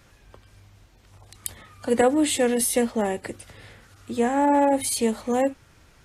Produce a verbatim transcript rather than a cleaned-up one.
Когда будешь еще раз всех лайкать? Я всех лайкаю.